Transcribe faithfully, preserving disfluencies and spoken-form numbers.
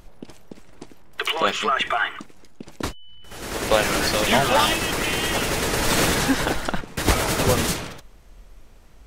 Deploying flashbang. Deploying myself.